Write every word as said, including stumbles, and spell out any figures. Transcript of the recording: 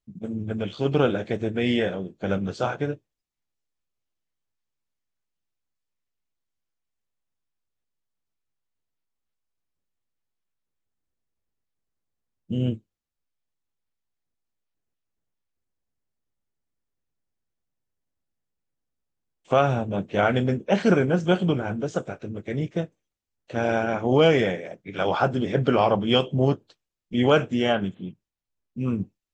من من الخبره الاكاديميه او الكلام ده، صح كده؟ امم. فاهمك، يعني من اخر الناس بياخدوا الهندسه بتاعت الميكانيكا كهوايه، يعني لو حد بيحب العربيات موت بيودي يعني فيه. امم.